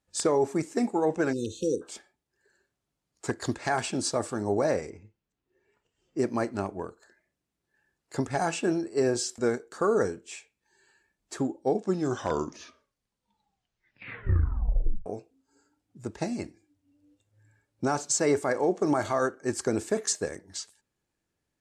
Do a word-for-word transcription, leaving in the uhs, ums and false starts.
So if we think we're opening our heart to compassion suffering away, it might not work. Compassion is the courage to open your heart to the pain. Not to say if I open my heart, it's going to fix things.